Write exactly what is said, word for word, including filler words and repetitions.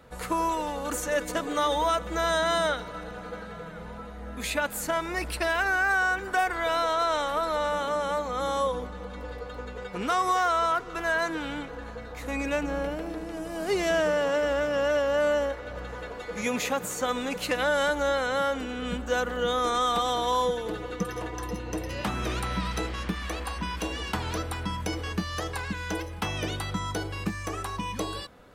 كورسة بنوضنا وشات سمكان دراو نوض بلن كنلنا يمشات سمكان دراو